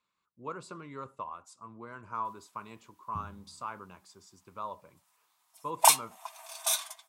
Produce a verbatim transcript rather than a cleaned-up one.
What are some of your thoughts on where and how this financial crime cyber nexus is developing, both from a